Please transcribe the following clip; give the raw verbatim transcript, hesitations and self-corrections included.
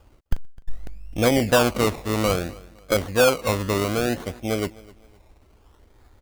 Many bunkers remain, as well as the remains of military